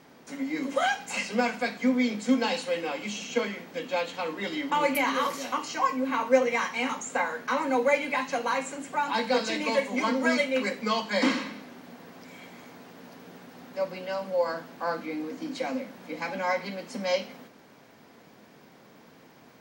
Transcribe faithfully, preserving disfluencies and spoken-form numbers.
To you. What? As a matter of fact, you're being too nice right now. You should show you the judge how really you really Oh, yeah, I'll, yeah. I'm showing you how really I am, sir. I don't know where you got your license from. I got let go to, for you one really week need with to... no pay. There'll be no more arguing with each other. If you have an argument to make,